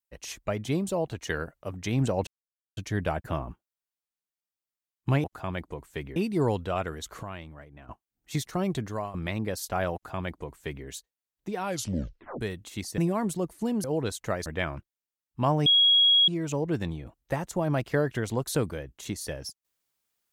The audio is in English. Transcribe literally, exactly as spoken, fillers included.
by James Altucher of james altucher dot com. My comic book figure. Eight-year-old daughter is crying right now. She's trying to draw manga-style comic book figures. The eyes look big, she said. And the arms look flimsy. Oldest tries her down. Molly, years older than you. That's why my characters look so good, she says.